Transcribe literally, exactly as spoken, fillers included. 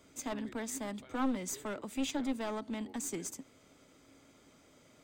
seven percent promise for official development assistance.